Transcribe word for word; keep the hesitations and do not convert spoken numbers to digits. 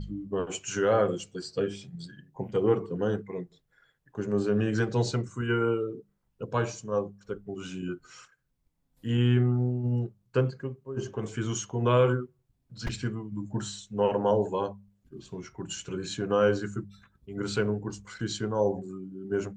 gosto de jogar, as PlayStations e computador também, pronto. E com os meus amigos, então sempre fui eh, apaixonado por tecnologia. E hum, tanto que eu depois, quando fiz o secundário, desisti do, do curso normal, vá, que são os cursos tradicionais, e fui, ingressei num curso profissional de mesmo